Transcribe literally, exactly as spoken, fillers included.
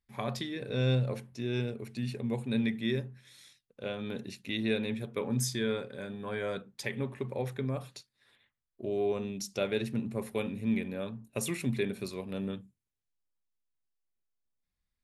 Party, äh, auf die, auf die ich am Wochenende gehe. Ähm, ich gehe hier, nämlich hat bei uns hier ein neuer Techno-Club aufgemacht und da werde ich mit ein paar Freunden hingehen, ja. Hast du schon Pläne fürs Wochenende?